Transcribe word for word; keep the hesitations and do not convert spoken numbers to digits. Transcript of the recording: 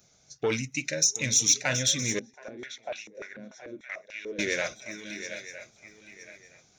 políticas en sus años universitarios al integrarse al Partido Liberal.